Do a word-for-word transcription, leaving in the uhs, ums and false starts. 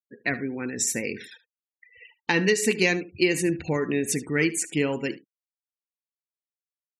that everyone is safe. And this, again, is important. It's a great skill that